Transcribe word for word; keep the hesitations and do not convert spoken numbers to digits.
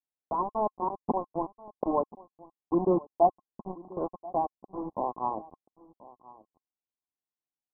Windows X P Windows X P or high.